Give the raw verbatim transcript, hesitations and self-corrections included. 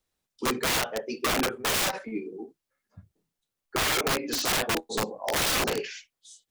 we've got at the end of Matthew, go and make disciples of all nations.